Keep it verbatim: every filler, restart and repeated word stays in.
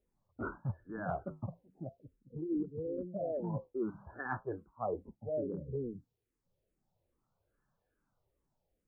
Yeah. He is passing pipe.